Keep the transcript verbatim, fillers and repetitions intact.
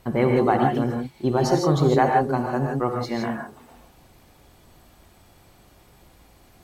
veu de baríton i va ser considerat un cantant professional.